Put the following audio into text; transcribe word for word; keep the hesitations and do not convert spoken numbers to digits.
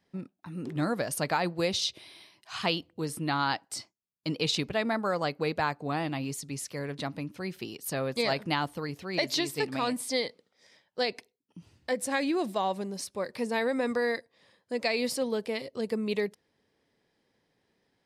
I'm nervous. Like, I wish height was not an issue. But I remember like way back when I used to be scared of jumping three feet. So it's yeah. like now three, three is It's just easy the to constant, me. like, it's how you evolve in the sport. Because I remember, like, I used to look at like a meter